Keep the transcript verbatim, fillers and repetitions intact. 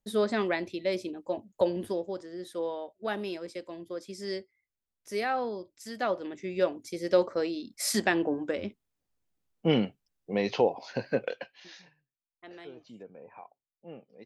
说像软体类型的工工作，或者是说外面有一些工作，其实只要知道怎么去用，其实都可以事半功倍。嗯，没错。还蛮科技的美好。嗯，没